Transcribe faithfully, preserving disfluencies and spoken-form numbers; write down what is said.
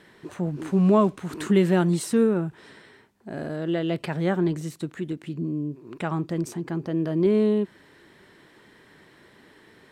Pour, pour moi ou pour tous les vernisseux, euh, la, la carrière n'existe plus depuis une quarantaine, cinquantaine d'années.